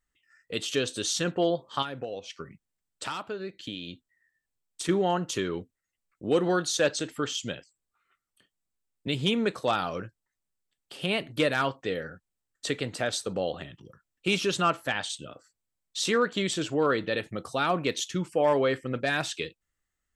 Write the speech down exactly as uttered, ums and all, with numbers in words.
It's just a simple high ball screen. Top of the key, two on two. Woodward sets it for Smith. Naheem McLeod can't get out there to contest the ball handler. He's just not fast enough. Syracuse is worried that if McLeod gets too far away from the basket,